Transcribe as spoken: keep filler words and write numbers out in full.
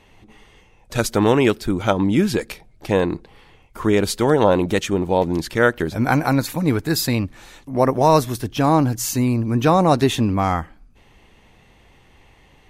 testimonial to how music can create a storyline and get you involved in these characters. And, and, and it's funny with this scene, what it was was that John had seen, when John auditioned Mar,